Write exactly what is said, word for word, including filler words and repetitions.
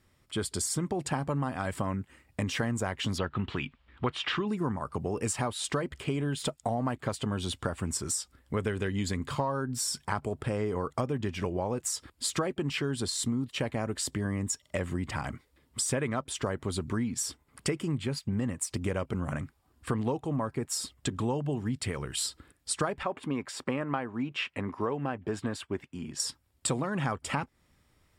Just a simple tap on my iPhone and transactions are complete. What's truly remarkable is how Stripe caters to all my customers' preferences. Whether they're using cards, Apple Pay, or other digital wallets, Stripe ensures a smooth checkout experience every time. Setting up Stripe was a breeze, taking just minutes to get up and running. From local markets to global retailers, Stripe helped me expand my reach and grow my business with ease. To learn how Tap